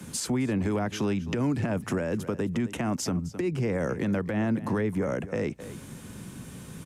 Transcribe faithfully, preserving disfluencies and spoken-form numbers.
Sweden who actually don't have dreads, but they do count some big hair in their band Graveyard. Hey.